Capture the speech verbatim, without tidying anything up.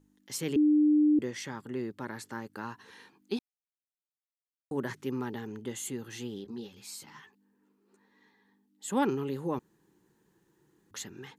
selitti de Charlie parasta aikaa. Huudahti Madame de Surgy mielissään. Swan oli huomauksemme.